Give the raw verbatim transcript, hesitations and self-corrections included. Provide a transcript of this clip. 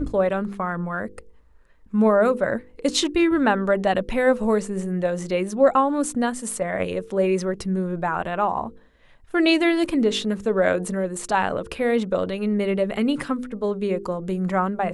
employed on farm work. Moreover, it should be remembered that a pair of horses in those days were almost necessary if ladies were to move about at all, for neither the condition of the roads nor the style of carriage building admitted of any comfortable vehicle being drawn by